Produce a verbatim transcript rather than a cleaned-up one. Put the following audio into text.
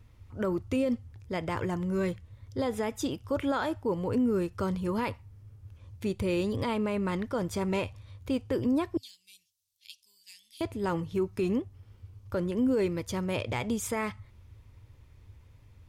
Đầu tiên là đạo làm người, là giá trị cốt lõi của mỗi người con hiếu hạnh. Vì thế những ai may mắn còn cha mẹ thì tự nhắc nhở mình hãy cố gắng hết lòng hiếu kính. Còn những người mà cha mẹ đã đi xa